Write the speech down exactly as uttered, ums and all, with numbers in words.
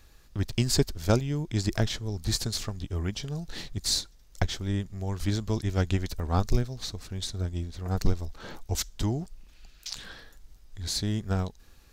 With inset value is the actual distance from the original. It's actually more visible if I give it a round level. So for instance, I give it a round level of two. You see now